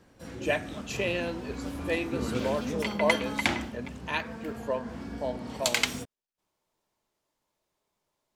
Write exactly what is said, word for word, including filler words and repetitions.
Jackie Chan is a famous martial artist and actor from Hong Kong.